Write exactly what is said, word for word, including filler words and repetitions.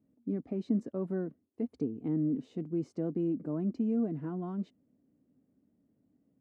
your patient's over fifty, and should we still be going to you, and how long?